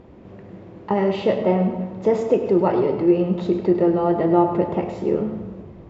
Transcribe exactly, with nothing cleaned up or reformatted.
I assured them just stick to what you're doing keep to the law the law protects you